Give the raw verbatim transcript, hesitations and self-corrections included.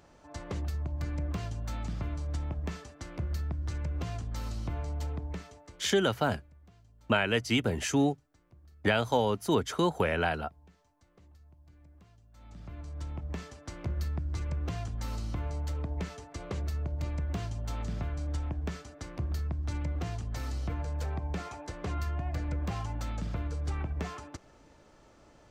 吃了饭，买了几本书，然后坐车回来了。